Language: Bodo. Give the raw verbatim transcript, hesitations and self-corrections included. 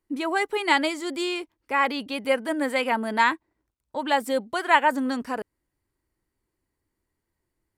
बेवहाय फैनानै जुदि गारि गेदेर दोन्नो जायगा मोना, अब्ला जोबोद रागा जोंनो ओंखारो!